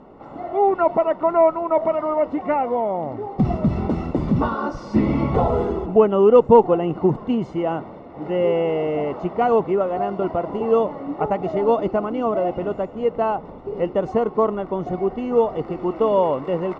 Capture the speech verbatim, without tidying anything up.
Uno para Colón, uno para Nueva Chicago. Bueno, duró poco la injusticia de Chicago, que iba ganando el partido, hasta que llegó esta maniobra de pelota quieta, el tercer córner consecutivo, ejecutó desde el